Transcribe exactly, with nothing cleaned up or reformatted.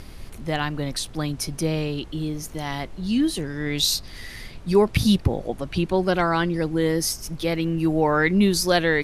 that I'm going to explain today is that users, your people, the people that are on your list, getting your newsletter,